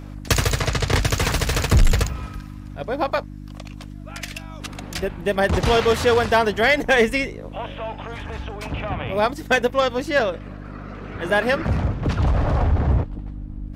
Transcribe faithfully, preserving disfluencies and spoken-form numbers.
Up, up, up, up. Did, did my deployable shield went down the drain? Is he? Hostile cruise missile incoming. What happened to my deployable shield? Is that him?